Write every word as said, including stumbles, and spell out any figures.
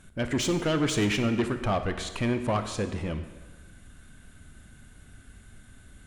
After some conversation on different topics, Ken and Fox said to him,